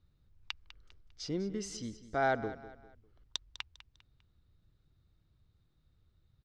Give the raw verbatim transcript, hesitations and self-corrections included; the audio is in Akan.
Kyim bi si paado.